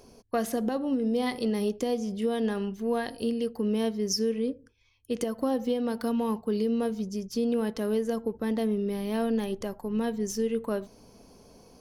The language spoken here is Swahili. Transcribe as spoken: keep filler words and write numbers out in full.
Kwa sababu mimea inahitaji jua na mvua ili kumea vizuri, itakuwa vyema kama wakulima vijijini wataweza kupanda mimea yao na itakomaa vizuri kwa